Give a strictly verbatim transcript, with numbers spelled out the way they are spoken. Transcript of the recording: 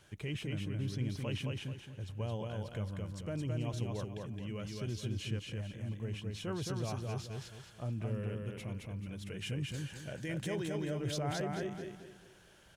education and reducing inflation, as well as government spending. He also worked in the U S Citizenship and Immigration Services Office under the Trump administration. Dan Kildee on the other side